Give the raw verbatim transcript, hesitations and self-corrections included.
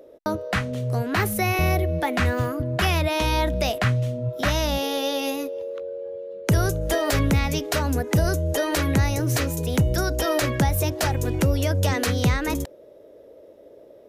¿Cómo hacer para no quererte? Yeah. Tú, tú, nadie como tú, tú. No hay un sustituto para ese cuerpo tuyo que a mí ama.